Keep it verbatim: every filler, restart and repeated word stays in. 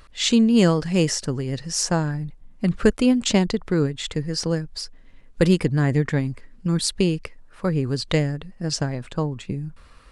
She kneeled hastily at his side, and put the enchanted brewage to his lips, but he could neither drink nor speak, for he was dead, as I have told you.